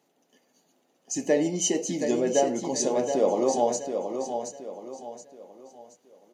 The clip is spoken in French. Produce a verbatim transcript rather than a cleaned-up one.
C'est à l'initiative de Madame le conservateur Laurent